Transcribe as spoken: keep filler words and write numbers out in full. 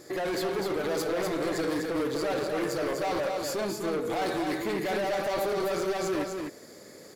care se ocupă de această problemă de de ecologizare, poliția locală, sunt haide de câini care arată altfel de la zi la zi.